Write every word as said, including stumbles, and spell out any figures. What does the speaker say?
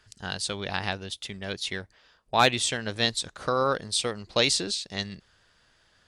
Uh, so we, I have those two notes here. Why do certain events occur in certain places? And